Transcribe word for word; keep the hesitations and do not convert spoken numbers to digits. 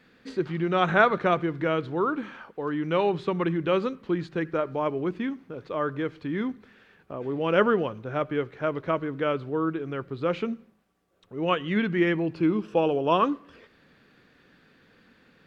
If you do not have a copy of God's Word, or you know of somebody who doesn't, please take that Bible with you. That's our gift to you. Uh, we want everyone to have a copy of God's Word in their possession. We want you to be able to follow along.